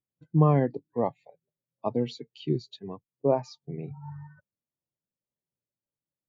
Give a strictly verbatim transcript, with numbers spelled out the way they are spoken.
admired the prophet, others accused him of blasphemy.